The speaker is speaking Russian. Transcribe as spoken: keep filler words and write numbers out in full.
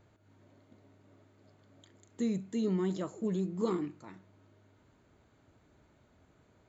ты ты моя хулиганка